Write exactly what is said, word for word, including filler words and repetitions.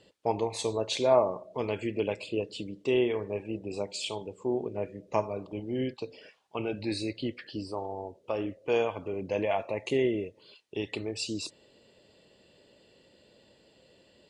Pendant ce match-là, on a vu de la créativité, on a vu des actions de fou, on a vu pas mal de buts. On a deux équipes qui n'ont pas eu peur de- d'aller attaquer et que même s'ils